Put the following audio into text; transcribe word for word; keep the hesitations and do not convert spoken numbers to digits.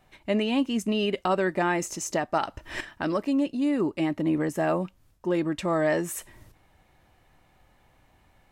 And the Yankees need other guys to step up. I'm looking at you, Anthony Rizzo. Gleyber Torres.